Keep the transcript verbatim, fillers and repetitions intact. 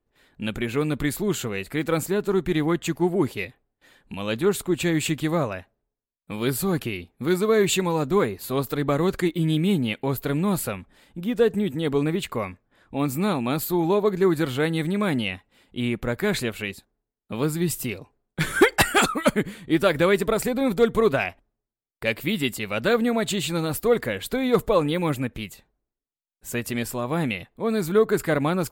напряженно прислушиваясь к ретранслятору-переводчику в ухе. Молодежь скучающе кивала. Высокий, вызывающий молодой, с острой бородкой и не менее острым носом, гид отнюдь не был новичком. Он знал массу уловок для удержания внимания и, прокашлявшись, возвестил. Итак, давайте проследуем вдоль пруда. Как видите, вода в нем очищена настолько, что ее вполне можно пить. С этими словами он извлек из кармана